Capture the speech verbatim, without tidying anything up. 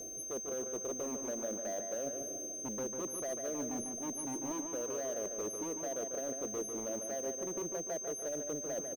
Aceste proiecte trebuie implementate și decât să avem discuții ulterioare pe fiecare tranșă de finanțare, când timp asta s-a întâmplat.